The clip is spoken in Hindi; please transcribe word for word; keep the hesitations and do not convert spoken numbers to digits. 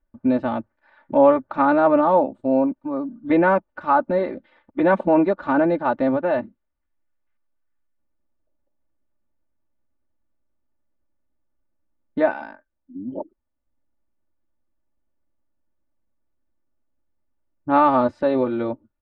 अपने साथ। और खाना बनाओ फोन, बिना खाते, बिना फोन के खाना नहीं खाते हैं, पता है। या हाँ हाँ, सही बोल रहे हो।